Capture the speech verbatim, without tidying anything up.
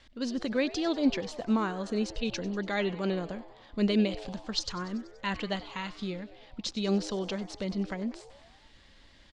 It was with a great deal of interest that Myles and his patron regarded one another when they met for the first time after that half year which the young soldier had spent in France.